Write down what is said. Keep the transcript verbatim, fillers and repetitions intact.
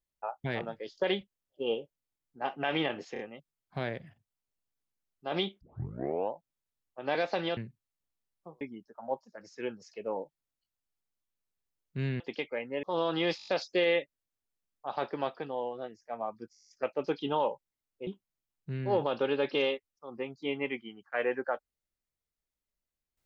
はあの、なんい。か光ってな、波なんですよね。はい。波、まあ長さによってうん。エネルギーとか持ってたりするんですけど、うん。で結構エネルギー、その入射して、まあ、薄膜の、何ですか、まあ、ぶつかった時の、えを、うん。まあ、どれだけ、その電気エネルギーに変えれるかっ